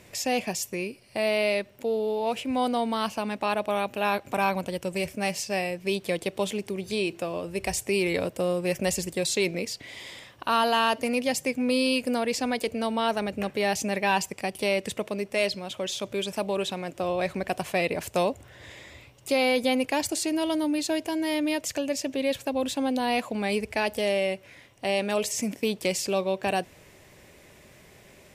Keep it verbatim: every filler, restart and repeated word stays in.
ξέχαστη, ε, που όχι μόνο μάθαμε πάρα πολλά πράγματα για το διεθνές δίκαιο και πώς λειτουργεί το δικαστήριο, το διεθνές της δικαιοσύνης, αλλά την ίδια στιγμή γνωρίσαμε και την ομάδα με την οποία συνεργάστηκα και τους προπονητές μας, χωρίς τους οποίους δεν θα μπορούσαμε να το έχουμε καταφέρει αυτό. Και γενικά στο σύνολο νομίζω ήταν μία από τις καλύτερες εμπειρίες που θα μπορούσαμε να έχουμε, ειδικά και ε, με όλες τις συνθήκες λόγω καραντίνας.